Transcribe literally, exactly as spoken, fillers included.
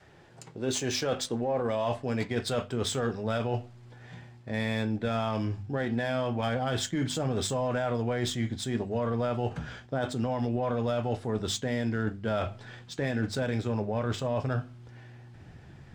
This just shuts the water off when it gets up to a certain level. And um, right now I, I scooped some of the salt out of the way so you can see the water level. That's a normal water level for the standard uh, standard settings on a water softener.